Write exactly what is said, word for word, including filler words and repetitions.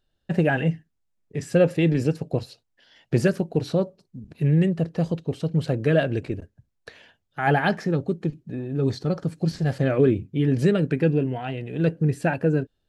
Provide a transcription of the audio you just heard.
ناتج عن ايه؟ السبب في ايه بالذات في الكورس؟ بالذات في الكورسات، ان انت بتاخد كورسات مسجله قبل كده، على عكس لو كنت بت- لو اشتركت في كورس تفاعلي يلزمك بجدول معين، يقول لك من الساعه كذا